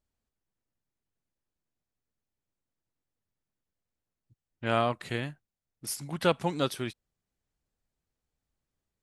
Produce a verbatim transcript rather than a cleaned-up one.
Ja, okay. Das ist ein guter Punkt natürlich.